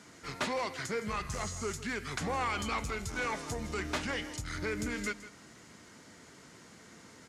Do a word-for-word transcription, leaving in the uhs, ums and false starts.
Thug, and I got to get mine. I've been down from the gate, and in the